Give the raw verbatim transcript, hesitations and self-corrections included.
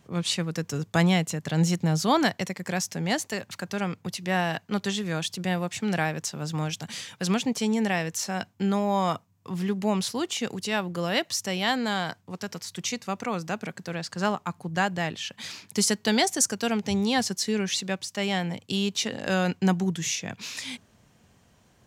вообще вот это понятие транзитная зона — это как раз то место, в котором у тебя, ну, ты живешь, тебе, в общем, нравится, возможно. Возможно, тебе не нравится, но в любом случае у тебя в голове постоянно вот этот стучит вопрос, да, про который я сказала, а куда дальше? То есть это то место, с которым ты не ассоциируешь себя постоянно и э, на будущее.